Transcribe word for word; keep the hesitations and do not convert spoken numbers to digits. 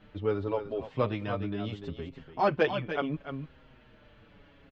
where there's a lot more flooding now than there used to be. I bet you, um, um,